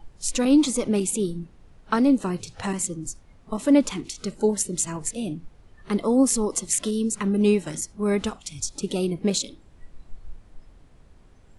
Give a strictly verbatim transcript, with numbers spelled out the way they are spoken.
Strange as it may seem, uninvited persons often attempted to force themselves in, and all sorts of schemes and manoeuvres were adopted to gain admission.